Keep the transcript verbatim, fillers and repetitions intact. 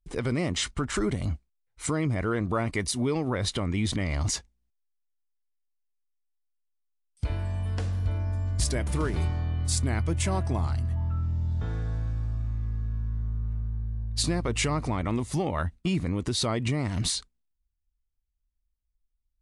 of an inch protruding. Frame header and brackets will rest on these nails. Step three. Snap a chalk line. Snap a chalk line on the floor, even with the side jambs.